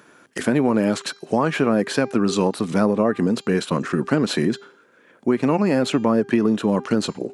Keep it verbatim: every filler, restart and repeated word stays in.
If anyone asks, why should I accept the results of valid arguments based on true premises, we can only answer by appealing to our principle.